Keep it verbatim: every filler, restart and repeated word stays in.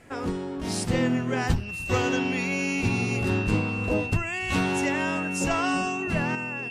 Standing right in front of me.